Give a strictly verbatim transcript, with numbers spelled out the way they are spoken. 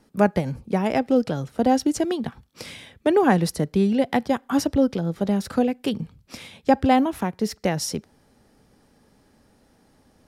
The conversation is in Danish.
hvordan jeg er blevet glad for deres vitaminer. Men nu har jeg lyst til at dele, at jeg også er blevet glad for deres kollagen. Jeg blander faktisk deres